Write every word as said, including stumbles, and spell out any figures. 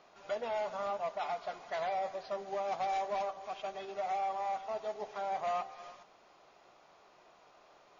بناها رفع سمكها فسواها وأغطش ليلها وأخرج ضحاها